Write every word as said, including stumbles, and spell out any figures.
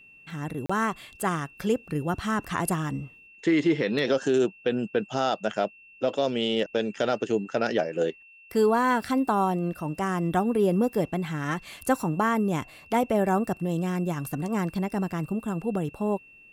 หรือว่าจากคลิปหรือว่าภาพคะอาจารย์ที่ที่เห็นเนี่ยก็คือเป็นเป็นภาพนะครับแล้วก็มีเป็นคณะประชุมคณะใหญ่เลยคือว่าขั้นตอนของการร้องเรียนเมื่อเกิดปัญหาเจ้าของบ้านเนี่ยได้ไปร้องกับหน่วยงานอย่างสำนักงานคณะกรรมการคุ้มครองผู้บริโภค